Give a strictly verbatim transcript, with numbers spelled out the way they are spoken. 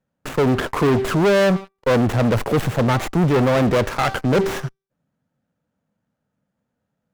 Funk Kultur und haben das große Format Studio neun, der Tag mit.